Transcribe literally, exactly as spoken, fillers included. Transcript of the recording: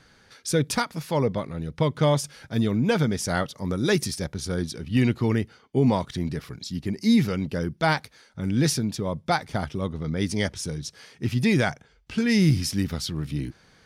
So tap the follow button on your podcast and you'll never miss out on the latest episodes of Unicorny or Marketing Difference. You can even go back and listen to our back catalogue of amazing episodes. If you do that, please leave us a review.